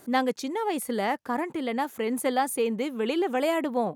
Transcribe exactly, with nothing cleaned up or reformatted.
நாங்க சின்ன வயசுல கரண்ட் இல்லனா ஃபிரண்ட்ஸ் எல்லாம் சேர்ந்து வெளில விளையாடுவோம்.